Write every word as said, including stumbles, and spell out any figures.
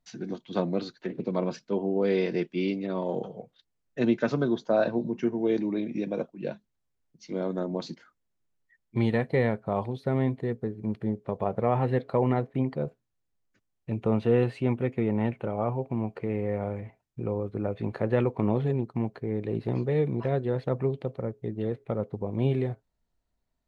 los, tus almuerzos que tienes que tomar vasito de jugo de, de piña o... En mi caso me gusta ju- mucho el jugo de lulo y de maracuyá encima de un almuercito. Mira que acá justamente, pues mi, mi papá trabaja cerca de unas fincas, entonces siempre que viene del trabajo, como que eh, los de las fincas ya lo conocen y como que le dicen, ve, mira, lleva esa fruta para que lleves para tu familia.